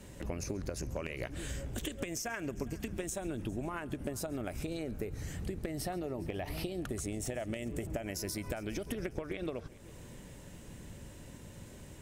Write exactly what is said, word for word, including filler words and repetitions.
Consulta a sus colegas. Estoy pensando, porque estoy pensando en Tucumán, estoy pensando en la gente, estoy pensando en lo que la gente sinceramente está necesitando. Yo estoy recorriendo los...